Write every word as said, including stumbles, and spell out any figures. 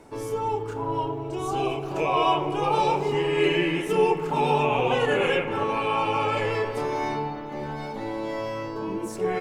So komm doch, so komm doch, Jesu, komme bald. Uns